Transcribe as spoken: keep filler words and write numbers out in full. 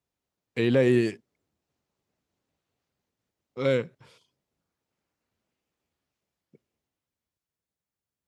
Et là et ouais.